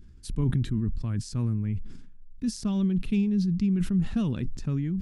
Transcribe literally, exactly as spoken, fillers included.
Spoken to replied sullenly, "This Solomon Kane is a demon from hell, I tell you.